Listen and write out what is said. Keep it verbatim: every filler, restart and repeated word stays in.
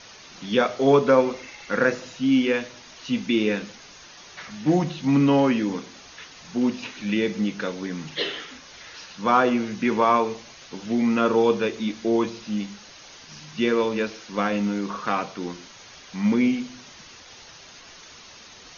Я отдал, Россия, тебе. Будь мною, будь хлебниковым. Сваи вбивал в ум народа и оси, сделал я свайную хату. Мы